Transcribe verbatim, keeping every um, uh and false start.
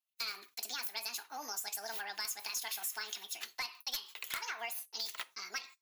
Um, but to be honest, the residential almost looks a little more robust with that structural spline coming through. But again, probably not worth any uh, money.